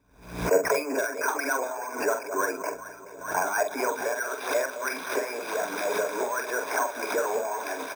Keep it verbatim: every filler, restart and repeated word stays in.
The things are coming along just great. And I feel better every day, and may the Lord just help me get along. And